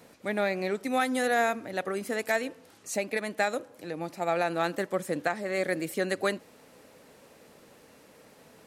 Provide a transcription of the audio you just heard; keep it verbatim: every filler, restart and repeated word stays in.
Bueno, en el último año de la, en la provincia de Cádiz se ha incrementado, lo hemos estado hablando antes, el porcentaje de rendición de cuentas